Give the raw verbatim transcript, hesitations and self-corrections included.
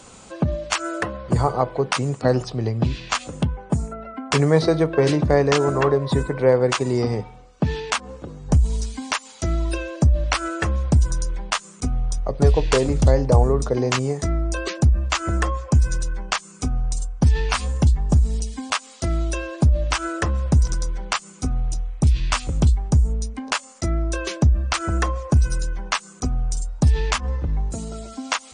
यहाँ आपको तीन फाइल्स मिलेंगी। इनमें से जो पहली फाइल है वो नोड एम सी यू के ड्राइवर के लिए है। अपने को पहली फाइल डाउनलोड कर लेनी है।